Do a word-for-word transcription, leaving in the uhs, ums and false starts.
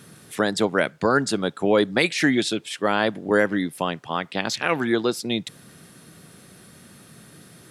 friends over at Burns and McCoy. Make sure you subscribe wherever you find podcasts, however you're listening to